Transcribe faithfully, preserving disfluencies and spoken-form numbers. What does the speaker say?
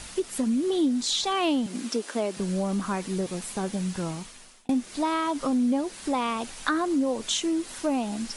"It's a mean shame," declared the warm-hearted little Southern girl. "And flag or no flag, I'm your true friend."